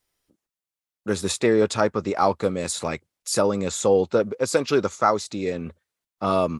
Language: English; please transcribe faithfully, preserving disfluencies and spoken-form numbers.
there's the stereotype of the alchemist, like selling his soul, the, essentially the Faustian um,